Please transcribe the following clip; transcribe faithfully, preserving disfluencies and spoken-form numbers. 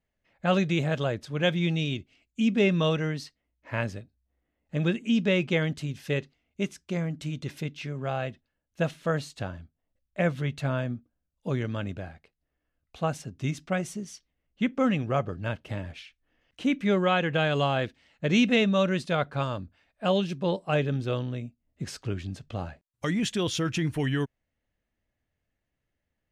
L E D headlights, whatever you need, eBay Motors has it. And with eBay Guaranteed Fit, it's guaranteed to fit your ride the first time, every time, or your money back. Plus, at these prices, you're burning rubber, not cash. Keep your ride or die alive at ebay motors dot com. Eligible items only. Exclusions apply. Are you still searching for your